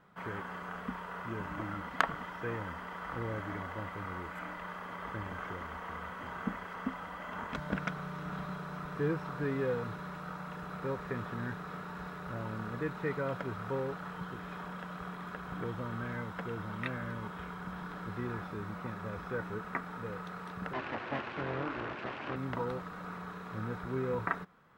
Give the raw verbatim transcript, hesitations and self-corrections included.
that you'll be sailing. Otherwise you're going to bump into this thing and shove. Okay, this is the uh, belt tensioner. Um, I did take off this bolt, which goes on there, which goes on there, which the dealer says you can't buy separate, but clean bolt, and this wheel